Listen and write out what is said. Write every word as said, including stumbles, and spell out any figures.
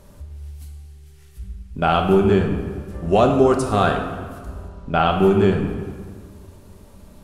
나무는 one more time. 나무는